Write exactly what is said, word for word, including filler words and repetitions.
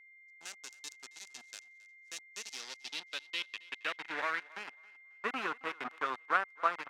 Memphis Distribution Center sent video of the infestation to W R E T. Video taken shows rats biting